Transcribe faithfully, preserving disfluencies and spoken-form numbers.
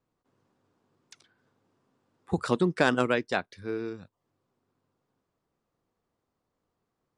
พวกเขาต้องการอะไรจากเธอ